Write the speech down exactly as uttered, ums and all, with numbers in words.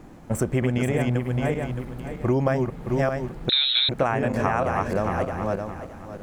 หนังสือพิมพ์วันนี้เรียกรู้ไหมแฮปกลายเป็นข่าวใหญ่แล้ว